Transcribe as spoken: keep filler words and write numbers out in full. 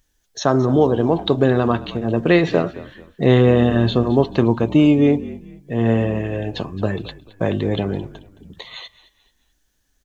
sanno muovere molto bene la macchina da presa, eh, sono molto evocativi, eh, insomma, belli, belli veramente.